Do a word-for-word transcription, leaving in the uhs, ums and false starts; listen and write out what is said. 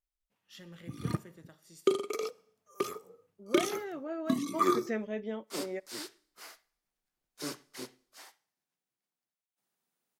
J'aimerais bien en fait être artiste. Ouais, ouais, ouais, je pense que t'aimerais bien. Et